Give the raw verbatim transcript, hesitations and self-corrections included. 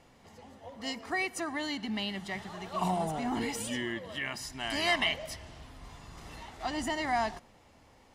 The crates are really the main objective of the game, oh, let's be honest. You just now. Damn it! Oh, there's another, uh...